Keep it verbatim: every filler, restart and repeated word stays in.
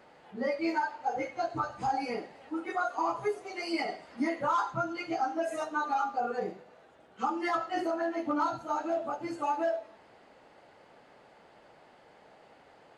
लेकिन अधिकतर पद खाली है, उनके पास ऑफिस भी नहीं है, ये डाक बंगले के अंदर से अपना काम कर रहे हैं। हमने अपने समय में गुलाब सागर, फतेह सागर